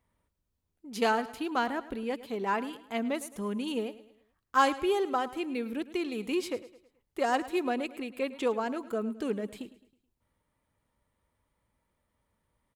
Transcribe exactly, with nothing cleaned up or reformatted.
જ્યારથી મારા પ્રિય ખેલાડી એમ એસ ધોનીએ આઈ.પી.એલ.માંથી નિવૃત્તિ લીધી છે, ત્યારથી મને ક્રિકેટ જોવાનું ગમતું નથી.